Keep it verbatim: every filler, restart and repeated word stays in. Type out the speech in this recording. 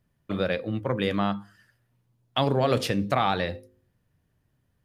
un problema ha un ruolo centrale.